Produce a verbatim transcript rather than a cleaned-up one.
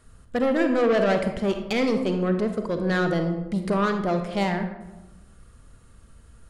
But I don't know whether I could play anything more difficult now than Begone, Belcaire.